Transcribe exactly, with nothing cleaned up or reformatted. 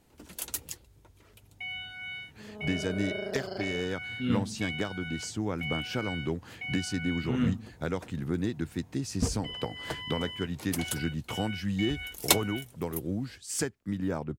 Des années R P R, mmh. l'ancien garde des Sceaux Albin Chalandon, décédé aujourd'hui mmh. alors qu'il venait de fêter ses cent ans. Dans l'actualité de ce jeudi trente juillet, Renault dans le rouge, sept milliards de